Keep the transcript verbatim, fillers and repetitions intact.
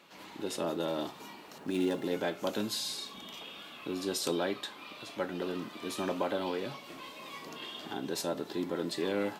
These are the media playback buttons. This is just a light. This button doesn't, there's not a button over here. And these are the three buttons here.